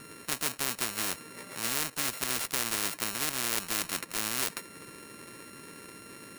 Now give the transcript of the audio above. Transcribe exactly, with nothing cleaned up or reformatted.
different point of view. The M P three standard is completely outdated and yet